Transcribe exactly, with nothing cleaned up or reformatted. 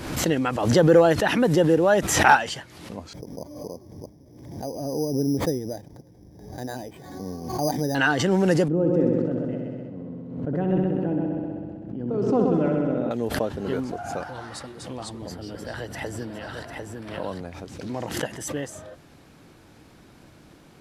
اثنين مع بعض، جاب رواية أحمد جاب رواية عائشة. ما شاء الله. أو أو ابن المسيب أعتقد عن عائشة أو أحمد عن عائشة، المهم جاب روايتين مختلفتين. فكان كان صلنا عن وفاة النبي صلى الله عليه وسلم. اللهم صل وسلم. يا أخي تحزنني يا أخي تحزنني. والله يحزن. مرة فتحت سبيس